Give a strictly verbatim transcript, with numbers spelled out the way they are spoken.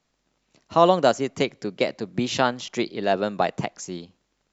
how long does it take to get to Bishan Street eleven by taxi